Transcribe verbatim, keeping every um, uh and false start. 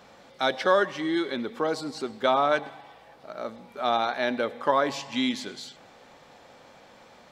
I charge you in the presence of God uh, uh, and of Christ Jesus,